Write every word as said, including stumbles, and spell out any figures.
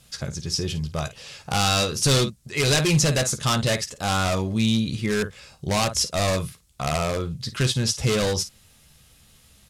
kinds of decisions. But uh, so you know, that being said, that's the context. Uh, we hear lots of uh, Christmas tales